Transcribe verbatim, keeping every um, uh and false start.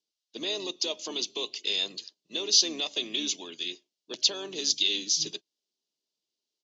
The man looked up from his book and, noticing nothing newsworthy, returned his gaze to the